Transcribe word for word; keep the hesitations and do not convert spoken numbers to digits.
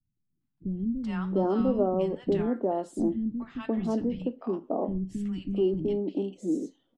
Down below, Down below in, the in the darkness were hundreds, were hundreds of, people, of people sleeping in peace.